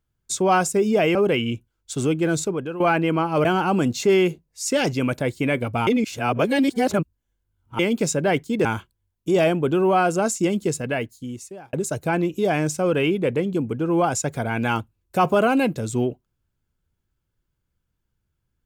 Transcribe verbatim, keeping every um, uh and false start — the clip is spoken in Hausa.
suwa sai iyaye saurayi su zo gidan su budurwa neman auren amince sai a je mataki na gaba. Ini shaba ganin ya yanke sadaki da iyayen budurwa za su yanke sadaki sai a haɗu tsakanin iyayen saurayi da dangin budurwa a saka rana kafin ranar ta zo.